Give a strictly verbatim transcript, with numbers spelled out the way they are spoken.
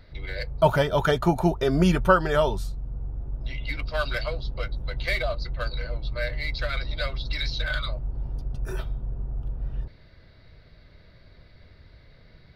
Do that. Okay, okay, cool, cool. And me, the permanent host. You, you the permanent host, but but K-Dog's the permanent host, man. He ain't trying to, you know, just get his shine on.